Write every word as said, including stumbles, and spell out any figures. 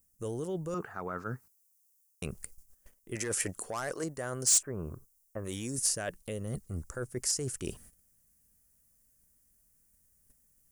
The little boat, however, sank. It drifted quietly down the stream, and the youth sat in it in perfect safety.